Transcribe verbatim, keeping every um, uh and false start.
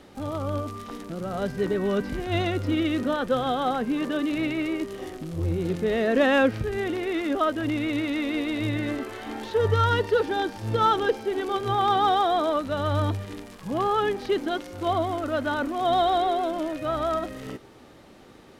Разве вот эти года и дни мы пережили одни? Ждать уже осталось немного, кончится скоро дорога.